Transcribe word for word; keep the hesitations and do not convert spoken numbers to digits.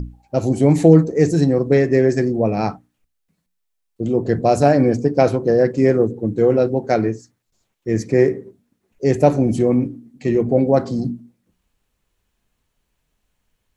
la función fold, este señor B debe ser igual a A. Pues lo que pasa en este caso que hay aquí de los conteos de las vocales es que esta función que yo pongo aquí